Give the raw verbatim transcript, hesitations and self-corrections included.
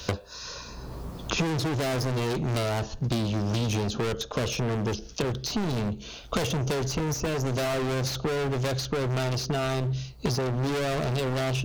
June two thousand eight Math B U Regents. We're up to question number thirteen. Question thirteen says the value of square root of x squared minus nine is a real and irrational